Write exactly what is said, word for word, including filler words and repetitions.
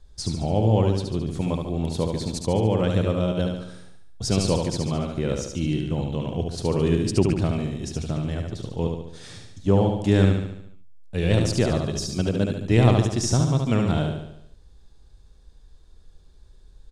som har varit, och information om saker som ska vara i hela världen, och sen saker som arrangeras i London och Oxford och i Storbritannien i största allmänhet och så. Och jag, jag älskar Alice, men det, men det är Alice tillsammans med de här